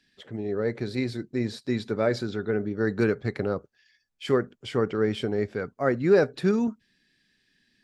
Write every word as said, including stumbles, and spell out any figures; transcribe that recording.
community, right? Because these these these devices are going to be very good at picking up short short duration A Fib. All right, you have two